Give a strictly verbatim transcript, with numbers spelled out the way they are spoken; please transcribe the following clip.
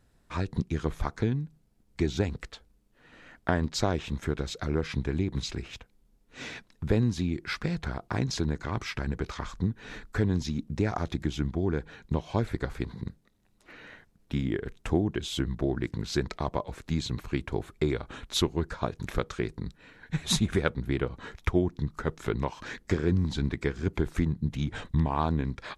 halten ihre Fackeln gesenkt, ein Zeichen für das erlöschende Lebenslicht. Wenn Sie später einzelne Grabsteine betrachten, können Sie derartige Symbole noch häufiger finden. Die Todessymboliken sind aber auf diesem Friedhof eher zurückhaltend vertreten. Sie werden weder Totenköpfe noch grinsende Gerippe finden, die mahnend